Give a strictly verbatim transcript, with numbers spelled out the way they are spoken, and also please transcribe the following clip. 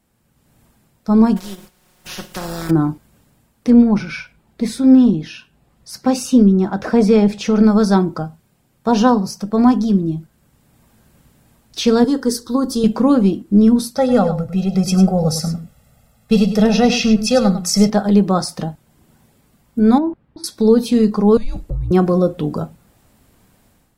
«Помоги!» — шептала она. «Ты можешь, ты сумеешь. Спаси меня от хозяев Черного замка. Пожалуйста, помоги мне!» Человек из плоти и крови не устоял бы перед этим голосом, перед дрожащим телом цвета алебастра. Но с плотью и кровью у меня было туго.